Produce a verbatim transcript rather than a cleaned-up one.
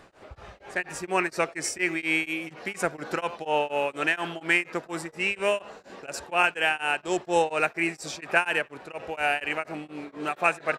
Senti Simone, so che segui il Pisa, purtroppo non è un momento positivo, la squadra dopo la crisi societaria purtroppo è arrivata in una fase particolare